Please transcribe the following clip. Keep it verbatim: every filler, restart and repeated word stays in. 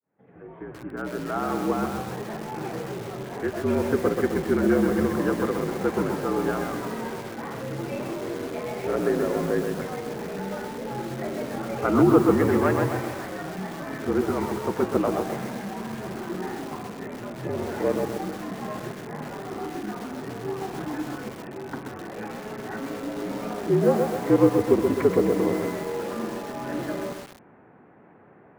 Necesidad del agua. Esto no sé para qué funciona, yo imagino que ya para cuando está conectado ya. Dale la onda esta. Alumbra también el baño. Por eso no está puesta la agua. Qué raro por qué calor.